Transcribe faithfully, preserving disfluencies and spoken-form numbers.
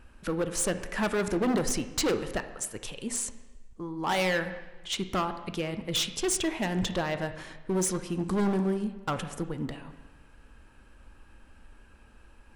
Eva would have sent the cover of the window seat, too, if that was the case. Liar, she thought again as she kissed her hand to Diva, who was looking gloomily out of the window.